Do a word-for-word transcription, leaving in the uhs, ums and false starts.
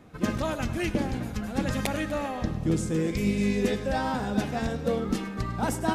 Y a todas las clicas, dale chaparrito. Yo seguiré trabajando hasta